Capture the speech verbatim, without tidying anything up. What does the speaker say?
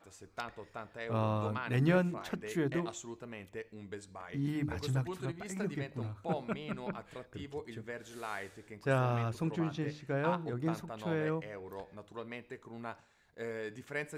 settanta ottanta euro 어, domani 내년 첫 주에도 assolutamente un Best Buy. 이 마지막 주가 빨리겠구나. 자, 송준신 씨가요. 여긴 속초예요. naturalmente con una eh, differenza